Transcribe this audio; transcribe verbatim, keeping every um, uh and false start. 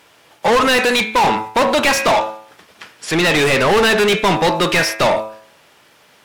オールナイトニッポンポッドキャスト、隅田隆平のオールナイトニッポンポッドキャスト。